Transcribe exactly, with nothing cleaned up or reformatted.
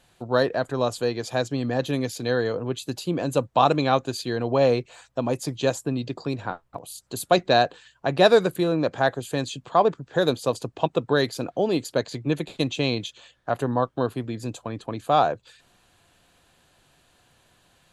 right after Las Vegas has me imagining a scenario in which the team ends up bottoming out this year in a way that might suggest the need to clean house. Despite that, I gather the feeling that Packers fans should probably prepare themselves to pump the brakes and only expect significant change after Mark Murphy leaves in twenty twenty-five.